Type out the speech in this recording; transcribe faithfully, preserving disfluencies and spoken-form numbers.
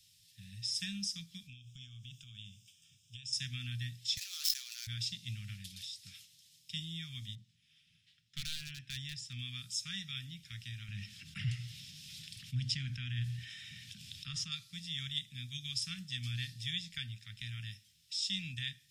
千足木曜日といい、ゲッセマナで血の汗を流し祈られました。金曜日、捕らえられたイエス様は裁判にかけられ、鞭打たれ、朝くじより午後さんじまで十字架にかけられ、死んで